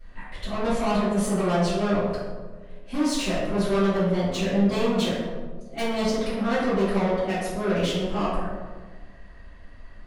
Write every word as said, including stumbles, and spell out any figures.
act on the thought of the civilized world. His trip was one of adventure and danger, and yet it can hardly be called exploration proper.